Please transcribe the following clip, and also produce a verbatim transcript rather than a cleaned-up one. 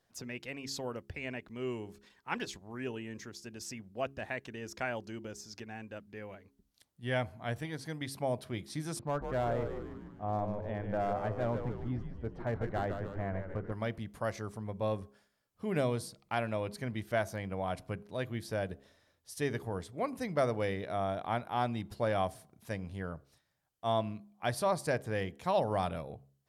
to make any sort of panic move. I'm just really interested to see what the heck it is Kyle Dubas is going to end up doing. Yeah, I think it's going to be small tweaks. He's a smart guy, um, and uh, I don't think he's the type of guy to panic, but there might be pressure from above. Who knows? I don't know. It's going to be fascinating to watch, but like we've said, stay the course. One thing, by the way, uh, on, on the playoff thing here, um, I saw a stat today. Colorado